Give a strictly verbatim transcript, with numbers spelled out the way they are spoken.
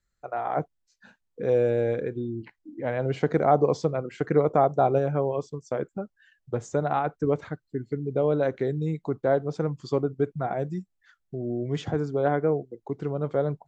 انا قعدت آه ال... يعني انا مش فاكر قعدوا اصلا، انا مش فاكر الوقت عدى عليا هوا اصلا ساعتها. بس انا قعدت بضحك في الفيلم ده ولا كاني كنت قاعد مثلا في صاله بيتنا عادي، ومش حاسس باي حاجه، ومن كتر ما انا فعلا